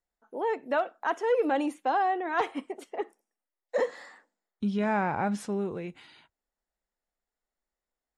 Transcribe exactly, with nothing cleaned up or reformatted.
Look, don't I tell you money's fun, right? Yeah, absolutely.